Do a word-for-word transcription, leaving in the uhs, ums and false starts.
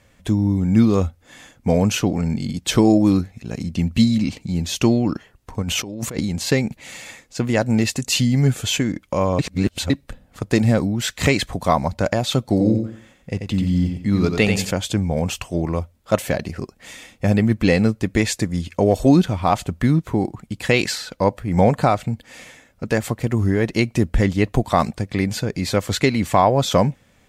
Du nyder morgensolen i toget, eller i din bil, i en stol, på en sofa, i en seng, så vil jeg den næste time forsøge at slippe for den her uges kredsprogrammer, der er så gode, at de yder dagens første morgenstråler retfærdighed. Jeg har nemlig blandet det bedste, vi overhovedet har haft at byde på i kreds op i morgenkaffen, og derfor kan du høre et ægte paljetprogram, der glinser i så forskellige farver som